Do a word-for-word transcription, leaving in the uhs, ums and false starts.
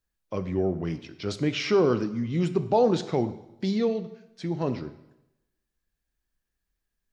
of your wager. Just make sure that you use the bonus code field two hundred